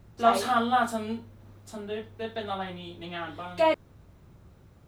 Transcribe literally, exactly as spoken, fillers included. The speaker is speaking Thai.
แล้วฉันล่ะฉันฉันได้ได้เป็นอะไรนี้ในงานบ้าง